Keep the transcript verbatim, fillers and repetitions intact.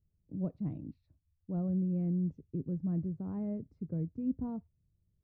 what changed? Well, in the end, it was my desire to go deeper